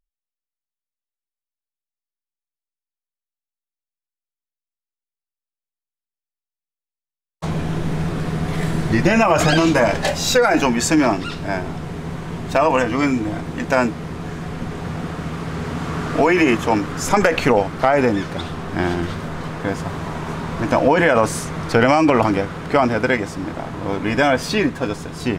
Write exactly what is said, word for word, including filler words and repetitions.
리데나가 샜는데 시간이 좀 있으면 예, 작업을 해주겠는데 일단 오일이 좀 삼백 킬로미터 가야 되니까 예, 그래서 일단 오일이라도 저렴한 걸로 한 개 교환해 드리겠습니다. 어, 리데나 실이 터졌어요. 실.